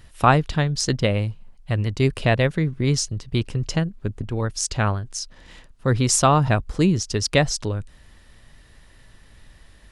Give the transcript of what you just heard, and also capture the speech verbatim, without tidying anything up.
five times a day, and the Duke had every reason to be content with the dwarf's talents, for he saw how pleased his guest looked.